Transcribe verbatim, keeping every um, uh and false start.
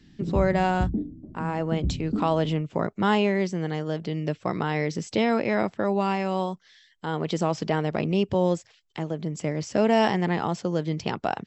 in Florida. I went to college in Fort Myers, and then I lived in the Fort Myers Estero area for a while, um, which is also down there by Naples. I lived in Sarasota, and then I also lived in Tampa.